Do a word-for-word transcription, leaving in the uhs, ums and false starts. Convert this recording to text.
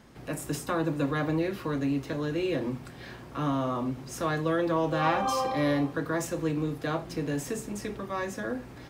That's the start of the revenue for the utility, and um, so I learned all that and progressively moved up to the assistant supervisor.